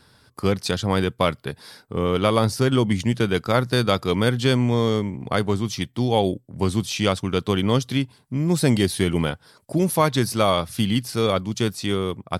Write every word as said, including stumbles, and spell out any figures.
cărți și așa mai departe. La lansările obișnuite de carte, dacă mergem, ai văzut și tu, au văzut și ascultătorii noștri, nu se înghesuie lumea. Cum faceți la Filit să aduceți